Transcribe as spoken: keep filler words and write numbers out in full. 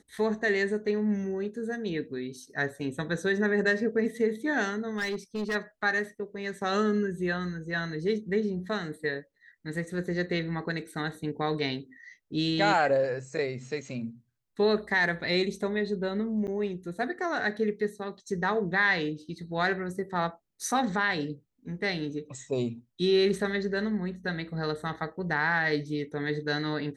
Fortaleza eu tenho muitos amigos. Assim, são pessoas, na verdade, que eu conheci esse ano, mas que já parece que eu conheço há anos e anos e anos, desde, desde a infância. Não sei se você já teve uma conexão assim com alguém. E, Cara, sei, sei sim. pô, cara, eles estão me ajudando muito. Sabe aquela, aquele pessoal que te dá o gás, que tipo, olha pra você e fala, só vai, entende? Sei. E eles estão me ajudando muito também com relação à faculdade, estão me ajudando em